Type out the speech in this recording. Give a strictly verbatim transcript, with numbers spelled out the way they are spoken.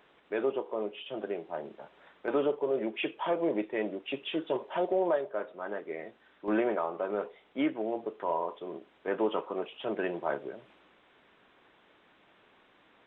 매도 조건을 추천드리는 바입니다. 매도 조건은 육십팔 불 밑에인 육십칠 점 팔공 라인까지 만약에 눌림이 나온다면 이 부분부터 좀 매도 조건을 추천드리는 바이고요.